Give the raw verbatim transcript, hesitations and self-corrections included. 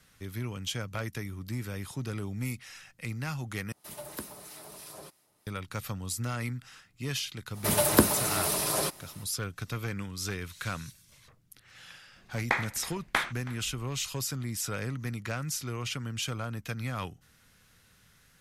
העבירו אנשי הבית היהודי והאיחוד הלאומי אינה הוגנת על כף המאזניים, יש לקבל את ההצעה, כך מוסר כתבנו זאב קם. ההתנצחות בין יושב ראש חוסן לישראל בני גנץ לראש הממשלה נתניהו.